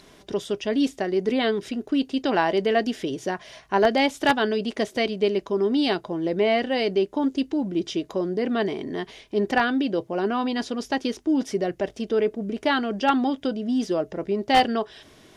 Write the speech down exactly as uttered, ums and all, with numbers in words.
socialista Le Drian, fin qui titolare della difesa. Alla destra vanno i dicasteri dell'economia con Le Maire e dei conti pubblici con Darmanin. Entrambi, dopo la nomina, sono stati espulsi dal Partito Repubblicano, già molto diviso al proprio interno,